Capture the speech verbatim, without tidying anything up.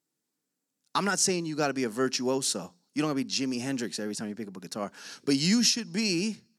I'm not saying you got to be a virtuoso. You don't got to be Jimi Hendrix every time you pick up a guitar. But you should be